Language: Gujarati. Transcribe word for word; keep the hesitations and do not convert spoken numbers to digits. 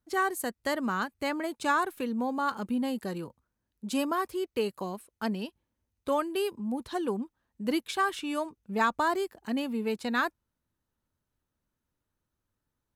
બે હજાર સત્તરમાં તેમણે ચાર ફિલ્મોમાં અભિનય કર્યો, જેમાંથી ટેક ઓફ અને તોન્ડીમુથલુમ દ્રીક્ષાક્ષિયુમ વ્યાપારિક અને વિવેચનાત્મક.